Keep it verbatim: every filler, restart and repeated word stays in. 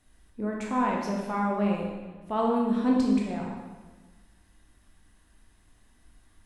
Your tribes are far away, following the hunting trail.